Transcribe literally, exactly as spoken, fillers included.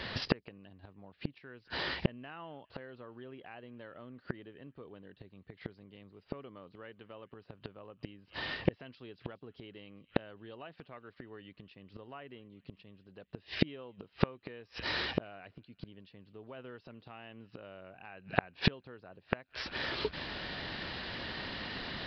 stick and, and have more features. And now players are really adding their own creative input when they're taking pictures in games with photo modes, right? Developers have developed these, essentially it's replicating uh, real-life photography where you can change the lighting, you can change the depth of field, the focus. Uh, I think you can even change the weather sometimes, uh, add, add filters, add effects.